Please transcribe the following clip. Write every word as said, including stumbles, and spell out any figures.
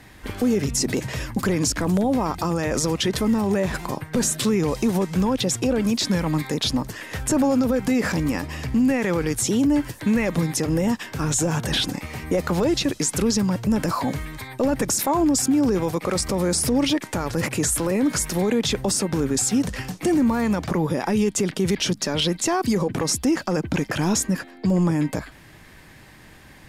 Уявіть собі, українська мова, але звучить вона легко, пестливо і водночас іронічно і романтично. Це було нове дихання, не революційне, не бунтівне, а затишне, як вечір із друзями на даху. Латекс Фауно сміливо використовує суржик та легкий сленг, створюючи особливий світ, де немає напруги, а є тільки відчуття життя в його простих, але прекрасних моментах.